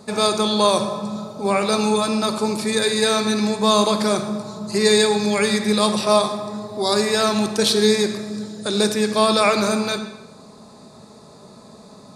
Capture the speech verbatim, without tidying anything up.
عباد الله، واعلموا أنكم في أيام مباركة هي يوم عيد الأضحى وأيام التشريق التي قال عنها النبي